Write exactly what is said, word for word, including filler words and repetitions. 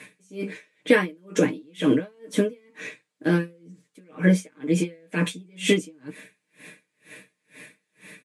心，这样也能够转移，省着成天嗯、呃、就老是想这些发脾气的事情啊。